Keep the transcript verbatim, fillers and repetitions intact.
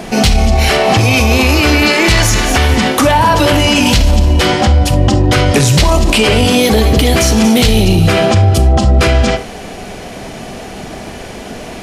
is gravity is working against me.